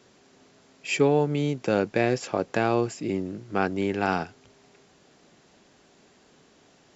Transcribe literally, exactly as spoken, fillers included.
show me the best hotels in Manila